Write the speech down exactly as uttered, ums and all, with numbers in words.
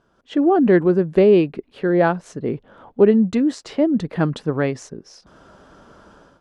She wondered with a vague curiosity what induced him to come to the races.